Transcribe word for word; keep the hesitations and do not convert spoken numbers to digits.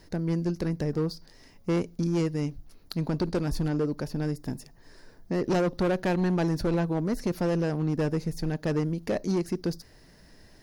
también del treinta y dos E I E D, Encuentro Internacional de Educación a Distancia. Eh, la doctora Carmen Valenzuela Gómez, jefa de la Unidad de Gestión Académica y Éxitos